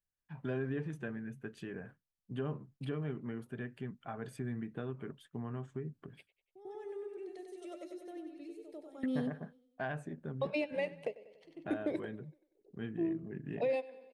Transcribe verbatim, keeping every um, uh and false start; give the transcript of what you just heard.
La de The Office también está chida. Yo, yo me, me gustaría que haber sido invitado, pero pues como no fui, pues. No, no me preguntaste yo, eso estaba implícito, Juani. Ah, sí, también. Obviamente. Ah, bueno. Muy bien, muy bien. Obviamente.